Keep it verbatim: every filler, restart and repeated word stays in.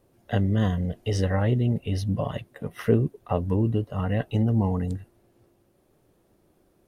A man is riding his bike through a wooded area in the morning.